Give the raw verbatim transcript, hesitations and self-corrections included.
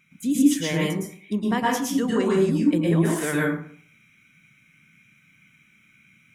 This trend impacted the way you and your firm